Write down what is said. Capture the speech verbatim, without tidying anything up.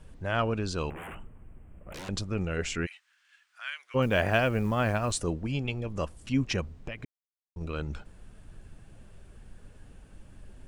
Now it is over. I enter the nursery. I am going to have in my house the weaning of the future beggar of England.